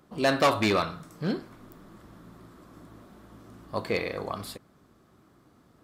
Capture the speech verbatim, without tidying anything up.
length of B one. Hmm? Okay, one second.